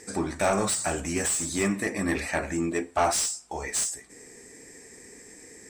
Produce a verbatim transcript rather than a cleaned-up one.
sepultados al día siguiente en el Jardín de Paz Oeste.